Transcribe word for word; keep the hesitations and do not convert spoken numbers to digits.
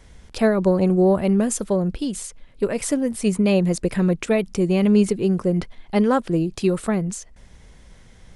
Terrible in war and merciful in peace, your Excellency's name has become a dread to the enemies of England and lovely to your friends.